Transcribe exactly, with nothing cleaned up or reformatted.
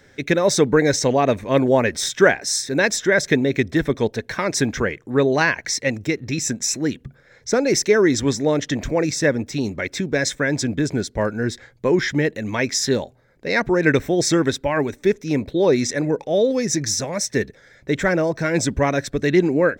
It can also bring us a lot of unwanted stress, and that stress can make it difficult to concentrate, relax, and get decent sleep. Sunday Scaries was launched in twenty seventeen by two best friends and business partners, Bo Schmidt and Mike Sill. They operated a full-service bar with fifty employees and were always exhausted. They tried all kinds of products, but they didn't work.